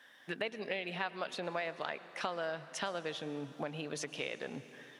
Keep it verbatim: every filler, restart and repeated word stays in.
They didn't really have much in the way of like color television when he was a kid, and